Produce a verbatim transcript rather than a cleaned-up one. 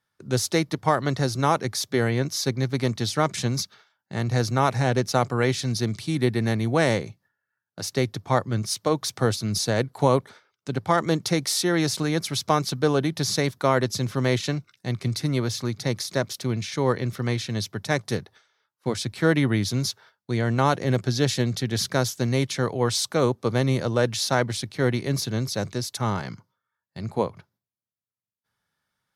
The State Department has not experienced significant disruptions and has not had its operations impeded in any way. A State Department spokesperson said, quote, "The department takes seriously its responsibility to safeguard its information and continuously takes steps to ensure information is protected. For security reasons, we are not in a position to discuss the nature or scope of any alleged cybersecurity incidents at this time." End quote.